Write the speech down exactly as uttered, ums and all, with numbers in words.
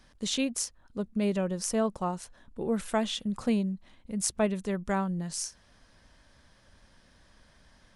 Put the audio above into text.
The sheets looked made out of sailcloth, but were fresh and clean in spite of their brownness.